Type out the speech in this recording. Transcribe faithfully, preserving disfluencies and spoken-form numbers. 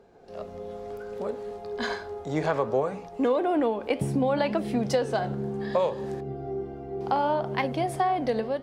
Uh, what? You have a boy? No, no, no. It's more like a future son. Oh. Uh, I guess I delivered